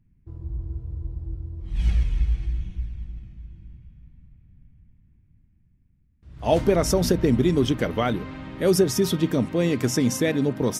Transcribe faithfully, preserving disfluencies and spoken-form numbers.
A Operação Setembrino de Carvalho é o exercício de campanha que se insere no processo